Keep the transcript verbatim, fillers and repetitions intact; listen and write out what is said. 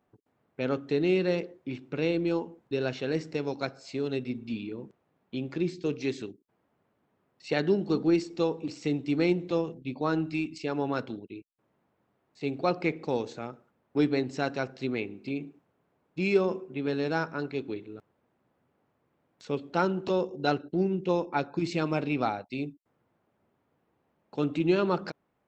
per ottenere il premio della celeste vocazione di Dio in Cristo Gesù. Sia dunque questo il sentimento di quanti siamo maturi. Se in qualche cosa voi pensate altrimenti, Dio rivelerà anche quella. Soltanto dal punto a cui siamo arrivati, continuiamo a